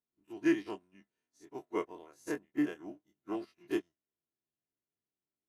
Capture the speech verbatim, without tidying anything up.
Nous sont des légendes nues. C'est pourquoi pendant la scène du pédalo, il plonge tout habillé.